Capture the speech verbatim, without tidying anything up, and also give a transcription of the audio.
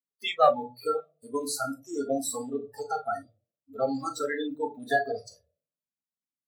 ମୁକ୍ତି ବା ମୋକ୍ଷ ଏବଂ ଶାନ୍ତି ଏବଂ ସମୃଦ୍ଧତା ପାଇଁ ବ୍ରହ୍ମଚରିଣୀଙ୍କୁ ପୂଜା କରାଯାଏ।